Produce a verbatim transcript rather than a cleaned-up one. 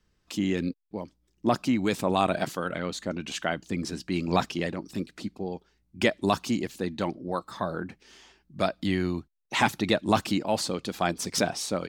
lucky and, well, lucky with a lot of effort. I always kind of describe things as being lucky. I don't think people get lucky if they don't work hard, but you have to get lucky also to find success. So